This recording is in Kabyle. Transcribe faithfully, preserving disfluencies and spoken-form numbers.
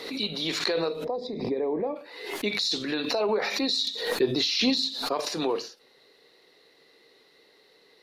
i d-yefkan aṭas i tegrawla i yesblen tarwiḥt-is d cci-s ɣef tmurt.